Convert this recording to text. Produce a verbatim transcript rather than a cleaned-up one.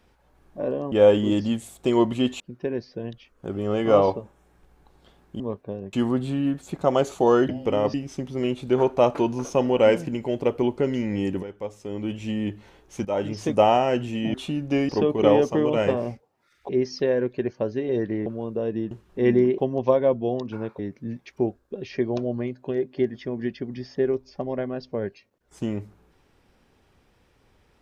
Caramba, E aí putz, ele tem o objetivo. que interessante. É bem legal. Nossa, caramba, cara. Objetivo de ficar mais forte pra simplesmente derrotar todos os samurais que ele encontrar pelo caminho. E ele vai passando de cidade em Isso, é- cidade e de isso é o que eu procurar os ia samurais. perguntar. Esse era o que ele fazia? Ele, como andarilho, ele, como vagabundo, né? Ele, tipo, chegou um momento com ele- que ele tinha o objetivo de ser o samurai mais forte. Sim.